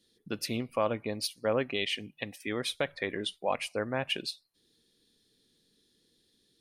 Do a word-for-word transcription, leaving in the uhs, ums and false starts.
The team fought against relegation and fewer spectators watched their matches.